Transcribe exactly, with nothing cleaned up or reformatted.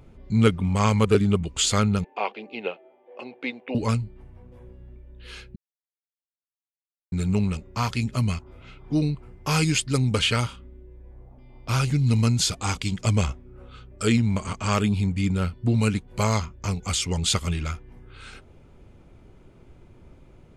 Nagmamadali na buksan ng aking ina ang pintuan. Nanong ng aking ama kung ayos lang ba siya. Ayon naman sa aking ama ay maaaring hindi na bumalik pa ang aswang sa kanila.